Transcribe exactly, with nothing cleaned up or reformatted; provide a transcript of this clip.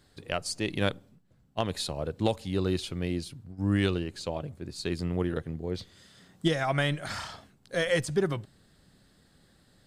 outstanding. You know, I'm excited. Lockie Ilias for me is really exciting for this season. What do you reckon, boys? Yeah, I mean, it's a bit of a